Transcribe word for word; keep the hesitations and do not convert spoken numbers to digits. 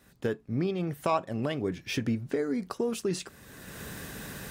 that meaning, thought, and language should be very closely